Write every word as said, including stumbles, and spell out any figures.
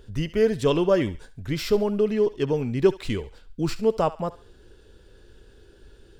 দ্বীপের জলবায়ু গ্রীষ্মমণ্ডলীয় এবং নিরক্ষীয়, উষ্ণ তাপমাত্রার